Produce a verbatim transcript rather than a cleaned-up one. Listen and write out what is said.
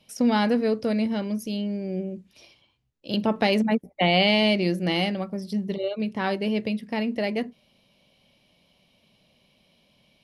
acostumada a ver o Tony Ramos em, em papéis mais sérios, né? Numa coisa de drama e tal, e de repente o cara entrega